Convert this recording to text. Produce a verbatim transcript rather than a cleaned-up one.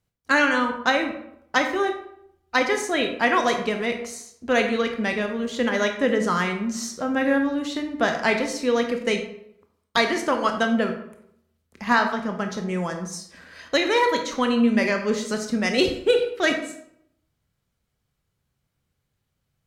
I don't know. I I feel like I just like I don't like gimmicks, but I do like Mega Evolution. I like the designs of Mega Evolution, but I just feel like if they, I just don't want them to have like a bunch of new ones. Like if they had like twenty new Mega Evolutions, that's too many. Please.